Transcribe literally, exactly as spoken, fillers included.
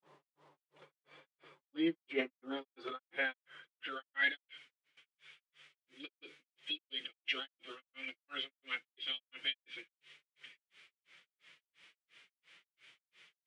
We've jumped around as I have dried up. Fluid dragged around the cars on my face, on my face.